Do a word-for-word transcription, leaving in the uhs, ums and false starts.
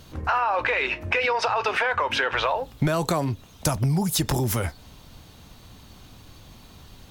Ah, oké. Okay. Ken je onze autoverkoopservice al? Melkan, dat moet je proeven.